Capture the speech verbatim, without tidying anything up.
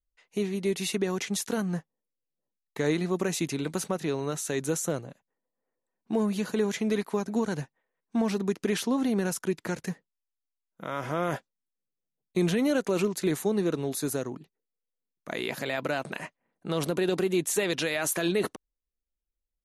«И ведете себя очень странно». Кайли вопросительно посмотрела на сайт Засана. «Мы уехали очень далеко от города. Может быть, пришло время раскрыть карты?» «Ага». Инженер отложил телефон и вернулся за руль. «Поехали обратно. Нужно предупредить Сэвиджа и остальных...»